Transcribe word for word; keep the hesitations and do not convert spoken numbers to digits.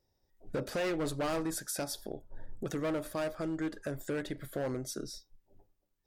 The play was wildly successful, with a run of five hundred thirty performances.